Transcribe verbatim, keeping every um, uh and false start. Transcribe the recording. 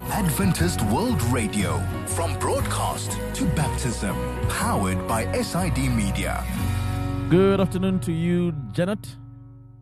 Adventist World Radio, from broadcast to baptism, powered by S I D Media. Good afternoon to you, Janet.